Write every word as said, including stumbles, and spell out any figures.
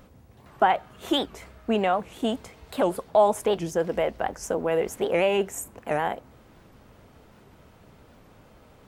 But heat, we know heat kills all stages of the bed bug. So whether it's the eggs, uh,